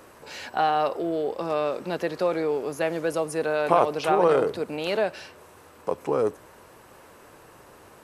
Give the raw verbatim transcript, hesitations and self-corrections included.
na teritoriju zemlje bez obzira na održavanje ovog turnira? Pa to je